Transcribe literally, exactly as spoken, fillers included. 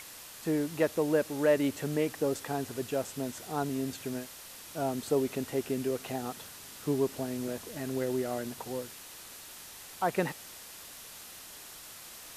to get the lip ready to make those kinds of adjustments on the instrument, um, so we can take into account who we're playing with and where we are in the chord. I can